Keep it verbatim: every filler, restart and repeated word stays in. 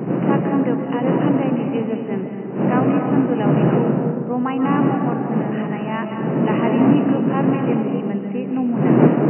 जाखांदोब आरो फान्दायनि गेजेरजों गावनि सानबोलावरिखौ रमायना महर होनो हानाया लाहारीनि गोफार मेलेमनि मोनसे नमुना।